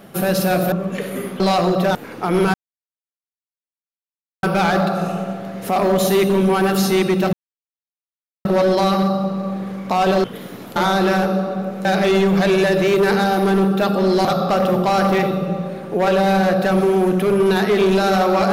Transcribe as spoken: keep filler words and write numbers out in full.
فسف الله تعالى. أما بعد فأوصيكم ونفسي بتقوى الله. قال الله تعالى: يا أيها الذين آمنوا اتقوا الله حق تقاته ولا تموتن إلا وأنتم